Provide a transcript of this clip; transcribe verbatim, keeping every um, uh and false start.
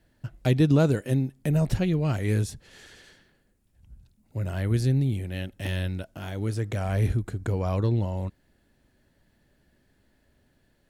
I did leather, and, and I'll tell you why is when I was in the unit and I was a guy who could go out alone,